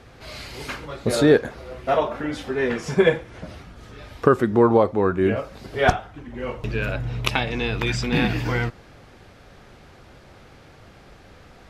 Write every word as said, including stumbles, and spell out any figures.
Let's see it. That'll cruise for days. Perfect boardwalk board, dude. Yep. Yeah. Good to go. Need to tighten it, loosen it, wherever.